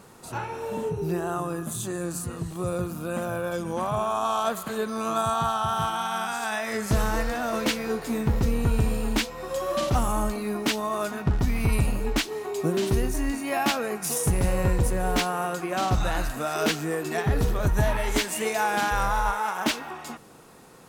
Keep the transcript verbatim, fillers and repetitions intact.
Now it's just a pathetic lost in lies. I know you can be all you wanna be, but if this is your extent of your best version, that's pathetic. You see, I